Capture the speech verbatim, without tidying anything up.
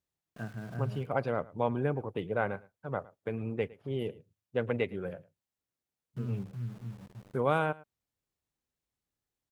อะฮบางทีะเขาอาจจะแบบมองเป็นเรื่องปกติก็ได้นะถ้าแบบเป็นเด็กที่ยังเป็นเด็กอยู่เลยอะๆอือืมมๆๆๆหรือว่า